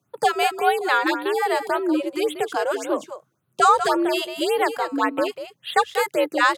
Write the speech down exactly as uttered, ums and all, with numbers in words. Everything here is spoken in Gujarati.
તમે કોઈ નાણાકીય રકમ નિર્દિષ્ટ કરો છો તો તમને એ રકમ માટે શક્ય તેટલા